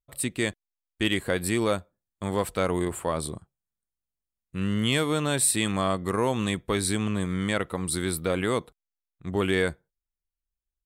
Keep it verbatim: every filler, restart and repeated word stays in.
галактики переходила во вторую фазу. Невыносимо огромный по земным меркам звездолет, более